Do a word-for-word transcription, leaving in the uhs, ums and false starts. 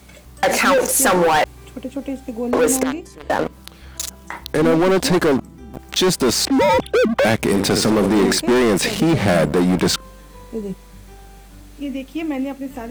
account somewhat. And I want to take a just a step back into some of the experience he had that you described. ये देखिए मैंने अपने सारे